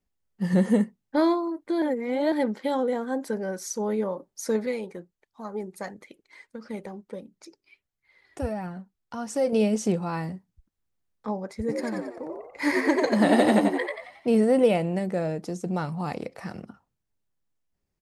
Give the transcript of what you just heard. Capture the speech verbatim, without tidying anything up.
哦，对，诶很漂亮，它整个所有随便一个画面暂停都可以当背景。对啊，哦，所以你也喜欢？哦，我其实看很多诶。你是连那个就是漫画也看吗？